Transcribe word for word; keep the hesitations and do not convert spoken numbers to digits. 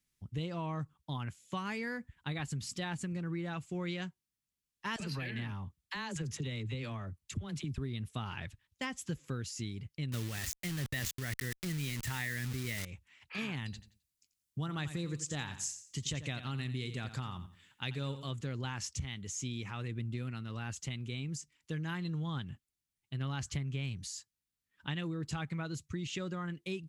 They are on fire. I got some stats I'm going to read out for you. As What's of right there? now, as of today, they are twenty-three and five. That's the first seed in the West and the best record in the entire N B A. And one of my favorite stats to check out on N B A dot com, I go of their last ten to see how they've been doing on their last ten games. They're nine and one in their last ten games. I know we were talking about this pre-show. They're on an eight